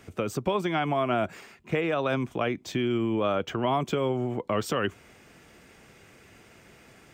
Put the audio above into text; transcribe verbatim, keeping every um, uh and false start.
Supposing I'm on a K L M flight to uh, Toronto, or sorry,